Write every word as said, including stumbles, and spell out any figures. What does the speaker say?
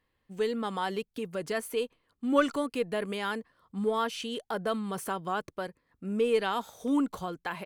والممالک کی وجہ سے ملکوں کے درمیان معاشی عدم مساوات پر میرا خون کھولتا ہے۔